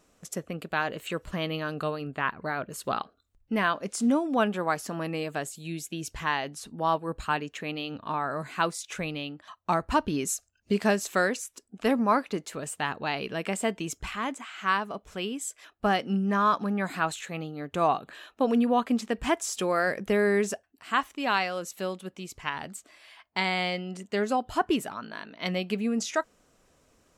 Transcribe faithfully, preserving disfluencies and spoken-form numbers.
to think about if you're planning on going that route as well. Now, it's no wonder why so many of us use these pads while we're potty training our, or house training our puppies. Because first, they're marketed to us that way. Like I said, these pads have a place, but not when you're house training your dog. But when you walk into the pet store, there's half the aisle is filled with these pads, and there's all puppies on them, and they give you instructions.